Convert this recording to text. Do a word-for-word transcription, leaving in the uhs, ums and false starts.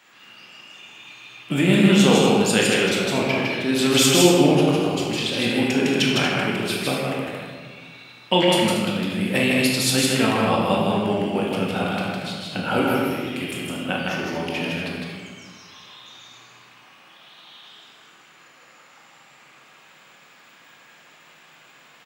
The end result of this eight-letter project is a restored watercourse which is able to interact with its floodplain. Ultimately, the aim is to safeguard our vulnerable wetland habitats and hopefully give them a natural longevity.